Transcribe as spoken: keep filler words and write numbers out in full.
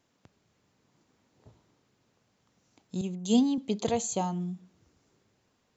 евгений петросян